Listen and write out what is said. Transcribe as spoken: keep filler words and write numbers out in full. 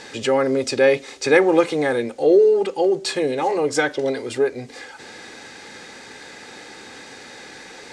for joining me today. Today we're looking at an old, old tune. I don't know exactly when it was written.